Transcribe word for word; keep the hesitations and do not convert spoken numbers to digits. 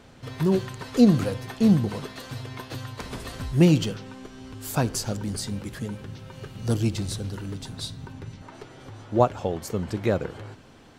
No inbred, inborn, major fights have been seen between the regions and the religions. What holds them together?